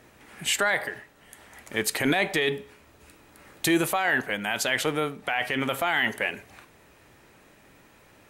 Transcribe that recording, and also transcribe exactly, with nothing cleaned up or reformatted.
striker. It's connected to the firing pin. That's actually the back end of the firing pin.